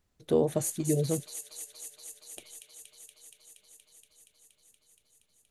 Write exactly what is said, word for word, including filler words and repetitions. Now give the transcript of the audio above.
molto fastidioso.